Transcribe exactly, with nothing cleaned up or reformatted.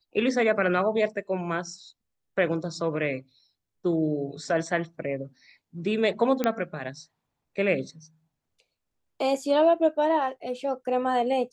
Y Luisa, ya para no agobiarte con más preguntas sobre tu salsa Alfredo, dime, ¿cómo tú la preparas? ¿Qué le echas? Eh, si yo lo voy a preparar, echo crema de leche